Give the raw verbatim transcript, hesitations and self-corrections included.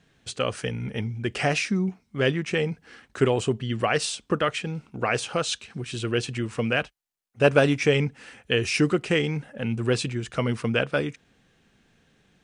stuff in, in the cashew value chain. Could also be rice production, rice husk, which is a residue from that. That value chain, uh, sugarcane, and the residues coming from that value chain.